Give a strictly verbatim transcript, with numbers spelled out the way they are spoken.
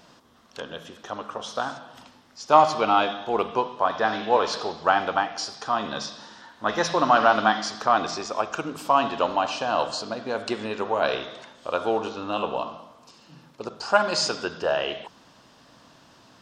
Don't know if you've come across that. It started when I bought a book by Danny Wallace called Random Acts of Kindness. And I guess one of my random acts of kindness is that I couldn't find it on my shelves, so maybe I've given it away, but I've ordered another one. But the premise of the day